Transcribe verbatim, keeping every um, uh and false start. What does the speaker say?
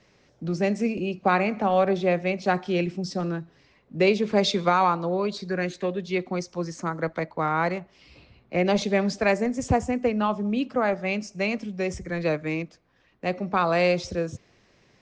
duzentas e quarenta horas de evento, já que ele funciona desde o festival à noite, durante todo o dia com exposição agropecuária. É, nós tivemos trezentos e sessenta e nove microeventos dentro desse grande evento, né, com palestras,